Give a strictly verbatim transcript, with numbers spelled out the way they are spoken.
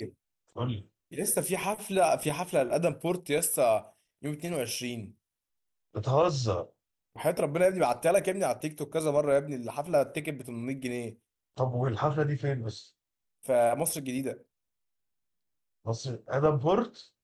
قول لي. لسه في حفله في حفله لادم بورت لسه يوم اتنين وعشرين. بتهزر؟ وحياة ربنا يا ابني بعتها لك يا ابني على التيك توك كذا مره يا ابني، الحفله التيكت ب تمنمية جنيه. طب والحفله دي فين بس؟ في مصر الجديده. مصر ادم بورت.